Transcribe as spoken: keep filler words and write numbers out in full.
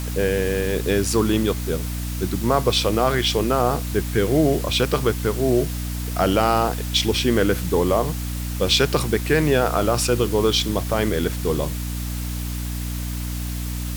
זולים יותר. לדוגמה, בשנה הראשונה בפרו, השטח בפרו עלה שלושים אלף דולר, והשטח בקניה עלה סדר גודל של מאתיים אלף דולר.